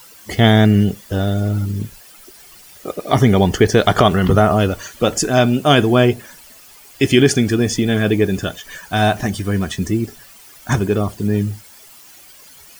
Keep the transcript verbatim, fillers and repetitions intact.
can... Um, I think I'm on Twitter. I can't remember that either. But um, either way, if you're listening to this, you know how to get in touch. Uh, thank you very much indeed. Have a good afternoon.